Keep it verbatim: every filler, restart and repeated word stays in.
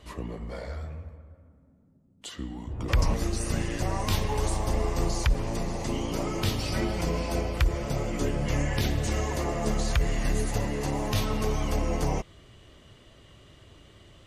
From a man to a god.